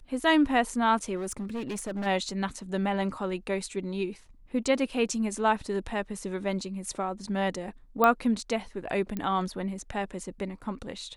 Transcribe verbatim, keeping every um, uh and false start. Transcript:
His own personality was completely submerged in that of the melancholy, ghost-ridden youth, who, dedicating his life to the purpose of avenging his father's murder, welcomed death with open arms when his purpose had been accomplished.